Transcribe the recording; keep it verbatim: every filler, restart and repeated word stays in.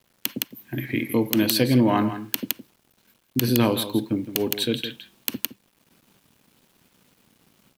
And if we open a second one, this is how Scoop imports it.